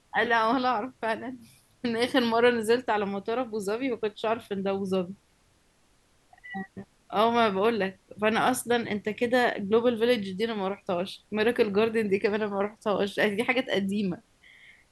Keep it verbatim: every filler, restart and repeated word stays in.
لا ولا اعرف فعلا. من اخر مره نزلت على مطار ابو ظبي ما كنتش عارف ان ده ابو ظبي. اه ما بقول لك، فانا اصلا انت كده جلوبال فيليج دي انا ما رحتهاش، ميراكل جاردن دي كمان أنا ما رحتهاش، يعني دي حاجات قديمه.